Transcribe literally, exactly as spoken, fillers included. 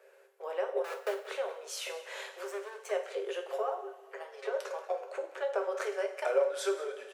Voilà, on vous a pris en mission. Vous avez été appelés, je crois, l'un et l'autre, en couple par votre évêque. Alors nous sommes du